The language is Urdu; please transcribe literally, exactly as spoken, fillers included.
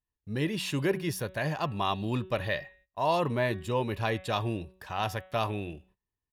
میری شوگر کی سطح اب معمول پر ہے اور میں جو مٹھائی چاہوں کھا سکتا ہوں۔